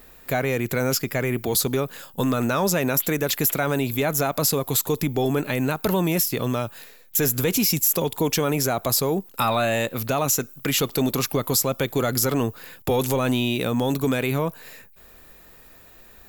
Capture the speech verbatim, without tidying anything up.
kariéry, trénerskej kariéry pôsobil. On má naozaj na striedačke strávených viac zápasov ako Scotty Bowman aj na prvom mieste. On má cez dvetisícsto odkoučovaných zápasov, ale v Dallase prišiel k tomu trošku ako slepé kura k zrnu po odvolaní Montgomeryho.